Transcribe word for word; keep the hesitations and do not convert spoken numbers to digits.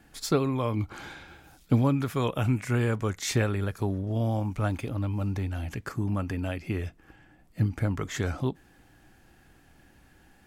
so long. The wonderful Andrea Bocelli, like a warm blanket on a Monday night, a cool Monday night here in Pembrokeshire. Hope